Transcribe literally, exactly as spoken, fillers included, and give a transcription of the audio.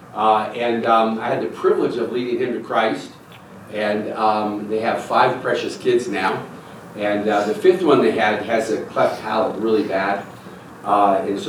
Uh, and um, I had the privilege of leading him to Christ. And um, they have five precious kids now. And uh, the fifth one they had has a cleft palate really bad. Uh, and so